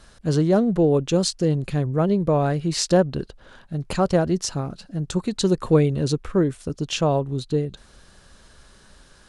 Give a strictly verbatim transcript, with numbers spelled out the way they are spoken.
As a young boar just then came running by, he stabbed it, and cut out its heart, and took it to the queen as a proof that the child was dead.